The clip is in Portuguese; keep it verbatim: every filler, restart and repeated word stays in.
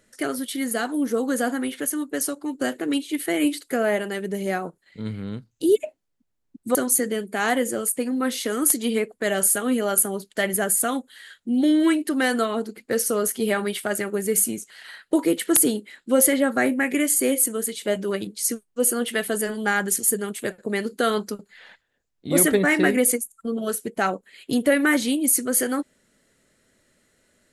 que elas utilizavam o jogo exatamente pra ser uma pessoa completamente diferente do que ela era na vida real. Uhum. E são sedentárias, elas têm uma chance de recuperação em relação à hospitalização muito menor do que pessoas que realmente fazem algum exercício. Porque, tipo assim, você já vai emagrecer se você estiver doente, se você não estiver fazendo nada, se você não estiver comendo tanto. E eu Você vai pensei, emagrecer estando no hospital. Então, imagine se você não